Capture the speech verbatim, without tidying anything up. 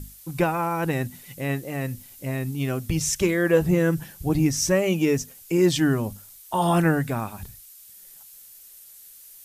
God and and and and you know be scared of him. What he is saying is, Israel, honor God.